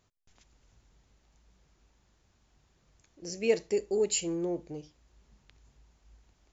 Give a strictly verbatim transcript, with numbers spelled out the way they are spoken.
сбер ты очень нудный